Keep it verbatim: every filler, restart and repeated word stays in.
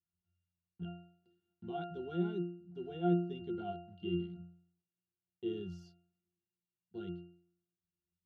My, the way I the way I think about gigging is like